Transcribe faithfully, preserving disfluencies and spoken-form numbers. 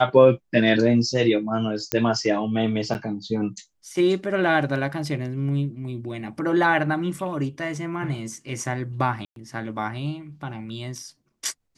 la puedo tener en serio, mano, es demasiado meme esa canción. Sí, pero la verdad la canción es muy, muy buena. Pero la verdad mi favorita de ese man es, es Salvaje. Salvaje para mí es